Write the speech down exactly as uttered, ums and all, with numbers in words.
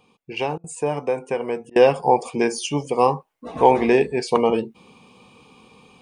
Jeanne sert d'intermédiaire entre les souverains anglais et son mari.